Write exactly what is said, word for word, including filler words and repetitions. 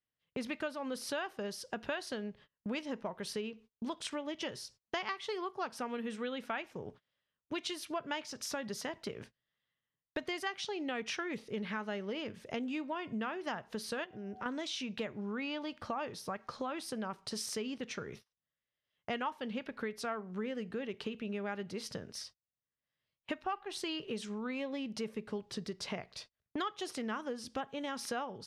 is because on the surface, a person with hypocrisy looks religious. They actually look like someone who's really faithful, which is what makes it so deceptive. But there's actually no truth in how they live, and you won't know that for certain unless you get really close, like close enough to see the truth. And often hypocrites are really good at keeping you at a distance. Hypocrisy is really difficult to detect, not just in others, but in ourselves.